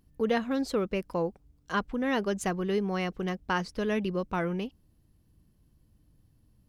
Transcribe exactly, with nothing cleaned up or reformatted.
উদাহৰণস্বৰূপে কওক, আপোনাৰ আগত যাবলৈ মই আপোনাক পাঁচ ডলাৰ দিব পাৰোনে?